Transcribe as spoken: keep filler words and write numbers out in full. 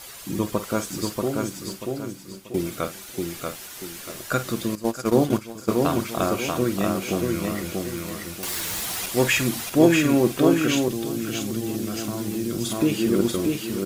До подкаста, до подкаста, до подкаста, никак, никак, никак. Как тут назывался Рома, что Рома, а что я не помню, я не помню уже. В общем, помню только что на самом деле успехи, успехи.